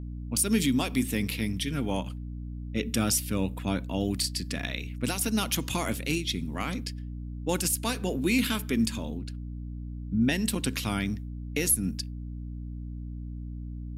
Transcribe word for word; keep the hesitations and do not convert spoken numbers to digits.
Well, some of you might be thinking, do you know what? It does feel quite old today. But that's a natural part of aging, right? Well, despite what we have been told, mental decline isn't